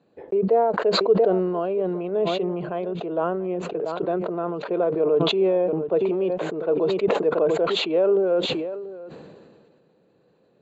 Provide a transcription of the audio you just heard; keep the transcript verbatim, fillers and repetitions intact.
Ideea a crescut în noi, în mine și în Mihail Ghilan, este student în anul trei la biologie, împătimit, îndrăgostit de păsări și el, și el